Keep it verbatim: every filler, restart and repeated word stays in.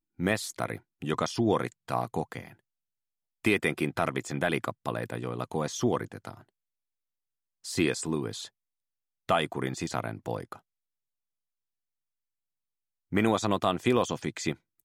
Mestari, joka suorittaa kokeen. Tietenkin tarvitsen välikappaleita, joilla koe suoritetaan. C S Lewis, Taikurin sisaren poika. Minua sanotaan filosofiksi,